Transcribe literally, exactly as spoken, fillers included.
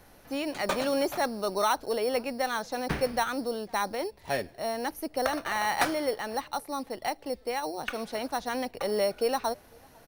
اديله نسب جرعات قليله جدا علشان الكبد عنده التعبان. حلو. آه نفس الكلام اقلل الاملاح اصلا في الاكل بتاعه عشان مش هينفع عشان الكلى